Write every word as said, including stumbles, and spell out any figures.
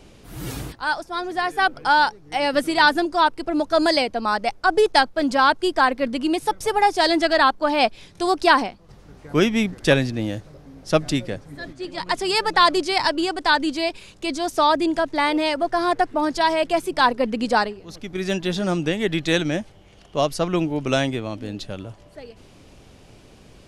उस्मान मुज़ार साहब, वज़ीर आज़म को आपके ऊपर मुकम्मल एतमाद है, अभी तक पंजाब की कारकर्दगी में सबसे बड़ा चैलेंज अगर आपको है तो वो क्या है? कोई भी चैलेंज नहीं है, सब ठीक है। सब ठीक है। अच्छा ये बता दीजिए, अब ये बता दीजिए कि जो सौ दिन का प्लान है वो कहाँ तक पहुँचा है, कैसी कारकर्दगी जा रही है? उसकी प्रेजेंटेशन हम देंगे डिटेल में, तो आप सब लोगों को बुलाएंगे वहाँ पे इंशाल्लाह। सही है।